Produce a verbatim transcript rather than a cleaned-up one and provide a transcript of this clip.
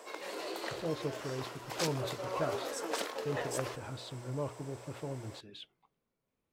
Also praised the performance of the cast, thinking that it has some remarkable performances.